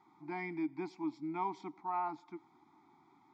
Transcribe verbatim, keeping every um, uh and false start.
that this was no surprise to